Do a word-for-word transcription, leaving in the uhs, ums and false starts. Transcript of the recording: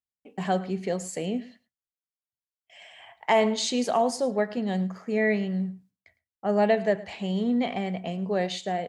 help you feel safe. And she's also working on clearing a lot of the pain and anguish that